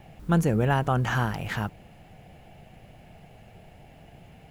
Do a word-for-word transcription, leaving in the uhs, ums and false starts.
มันเสียเวลาตอนถ่ายครับ